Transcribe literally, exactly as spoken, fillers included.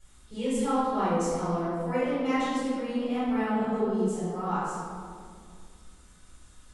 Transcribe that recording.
He is helped by its color, for it matches the green and brown of the weeds and rocks.